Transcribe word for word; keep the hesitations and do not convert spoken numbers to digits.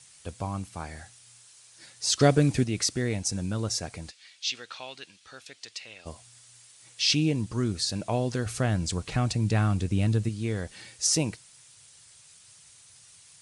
a bonfire. Scrubbing through the experience in a millisecond, she recalled it in perfect detail. She and Bruce and all their friends were counting down to the end of the year, synced